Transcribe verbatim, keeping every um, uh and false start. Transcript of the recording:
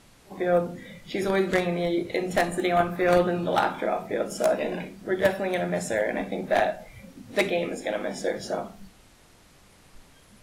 field. She's always bringing the intensity on field and the laughter off field, so I think we're definitely going to miss her, and I think that the game is going to miss her. So.